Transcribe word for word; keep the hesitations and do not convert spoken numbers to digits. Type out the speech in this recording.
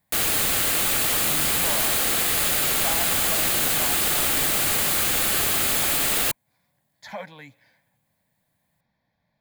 Totally